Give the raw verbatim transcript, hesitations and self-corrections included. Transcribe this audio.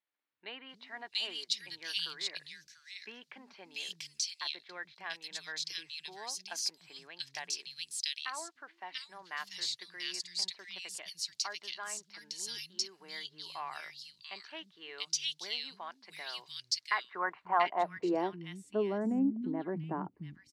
Maybe turn a page, turn in, a your page in your career. Be continued, Be continued at the Georgetown, at the University, Georgetown University School, of, Continuing, of Studies. Continuing Studies. Our professional, Our master's, professional degrees, master's and certificates, degrees and certificates are designed to are meet you where you are and take you and take where you want to go. Want to go. At Georgetown, at Georgetown S C M, the learning never stops. Never